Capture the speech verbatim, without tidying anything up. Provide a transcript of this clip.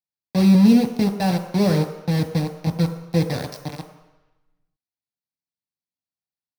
Or you mean it to out of glory,